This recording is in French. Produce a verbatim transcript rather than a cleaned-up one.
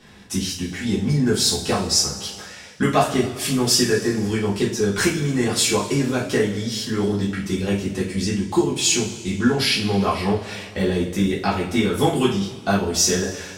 Depuis mille neuf cent quarante-cinq. Le parquet financier d'Athènes ouvre une enquête préliminaire sur Eva Kaili. L'eurodéputée grecque est accusée de corruption et blanchiment d'argent. Elle a été arrêtée vendredi à Bruxelles.